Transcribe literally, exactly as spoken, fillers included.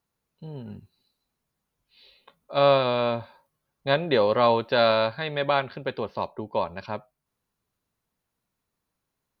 อืม เอ่อ งั้นเดี๋ยวเราจะให้แม่บ้านขึ้นไปตรวจสอบดูก่อนนะครับ